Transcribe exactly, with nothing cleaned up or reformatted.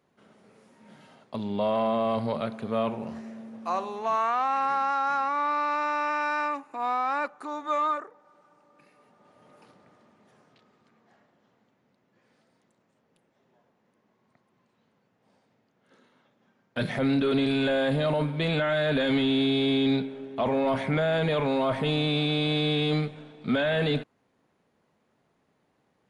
الله أكبر. الله أكبر. الحمد لله رب العالمين الرحمن الرحيم مالك